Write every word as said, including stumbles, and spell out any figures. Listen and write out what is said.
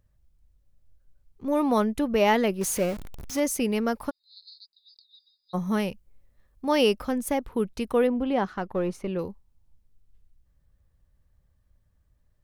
মোৰ মনটো বেয়া লাগিছে যে চিনেমাখন নহয়। মই এইখন চাই ফূৰ্তি কৰিম বুলি আশা কৰিছিলোঁ।